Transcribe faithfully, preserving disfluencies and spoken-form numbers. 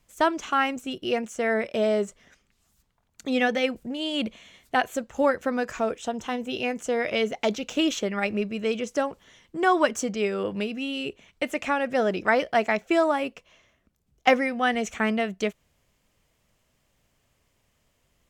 Sometimes the answer is, you know, they need that support from a coach. Sometimes the answer is education, right? Maybe they just don't know what to do. Maybe it's accountability, right? Like, I feel like everyone is kind of different.